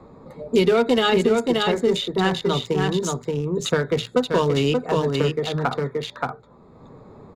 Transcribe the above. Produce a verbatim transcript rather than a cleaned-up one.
It organizes, it organizes the Turkish, the national, Turkish teams, national teams, the Turkish Football League, and the Turkish, and the Turkish Cup.